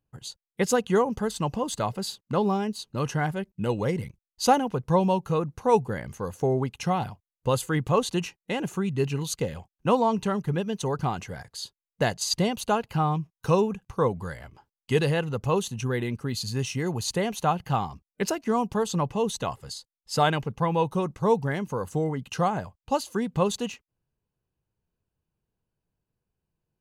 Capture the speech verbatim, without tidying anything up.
It's like your own personal post office. No lines, no traffic, no waiting. Sign up with promo code PROGRAM for a four-week trial, plus free postage and a free digital scale. No long-term commitments or contracts. That's Stamps dot com, code PROGRAM. Get ahead of the postage rate increases this year with Stamps dot com. It's like your own personal post office. Sign up with promo code PROGRAM for a four-week trial, plus free postage